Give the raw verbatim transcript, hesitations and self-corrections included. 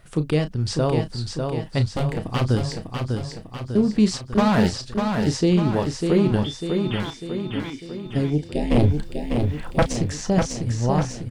forget themselves, forget themselves and think of others, of others, of others. They would be surprised to see what freedom, freedom, freedom they would gain, what success in life.